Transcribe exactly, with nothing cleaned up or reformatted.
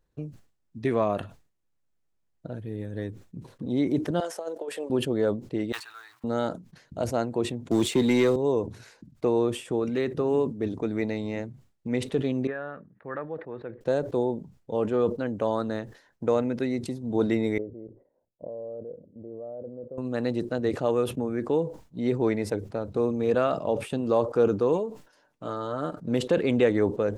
दीवार। अरे अरे, ये इतना आसान क्वेश्चन पूछोगे? अब ठीक है चलो, इतना आसान क्वेश्चन पूछ ही लिए हो तो शोले तो बिल्कुल भी नहीं है। मिस्टर इंडिया थोड़ा बहुत हो सकता है तो। और जो अपना डॉन है, डॉन में तो ये चीज़ बोली नहीं गई थी। और दीवार में तो मैंने जितना देखा हुआ है उस मूवी को, ये हो ही नहीं सकता। तो मेरा ऑप्शन लॉक कर दो, आ, मिस्टर इंडिया के ऊपर।